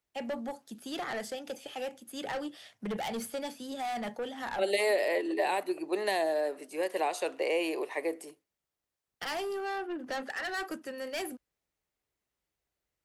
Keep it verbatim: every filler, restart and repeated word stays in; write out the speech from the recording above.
بحب اطبخ كتير علشان كانت في حاجات كتير قوي بنبقى نفسنا فيها ناكلها او اللي هي اللي قعدوا يجيبوا لنا فيديوهات العشر دقايق والحاجات دي. ايوه بالظبط، انا بقى كنت من الناس